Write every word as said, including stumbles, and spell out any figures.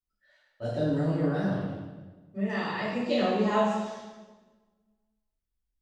Let them roam around. Yeah, I think, you know, we have